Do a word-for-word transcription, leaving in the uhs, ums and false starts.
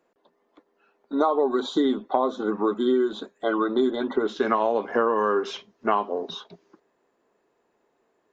The novel received positive reviews and renewed interest in all of Harrower's novels.